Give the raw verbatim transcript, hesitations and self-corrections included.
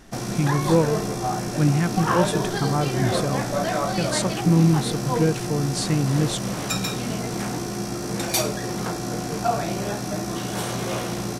He abroad, when he happened also to come out of himself, he had such moments of dreadful, insane mystery.